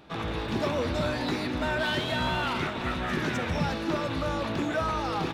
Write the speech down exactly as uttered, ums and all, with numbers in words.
Dans l'Himalaya, je te vois comme un boulard.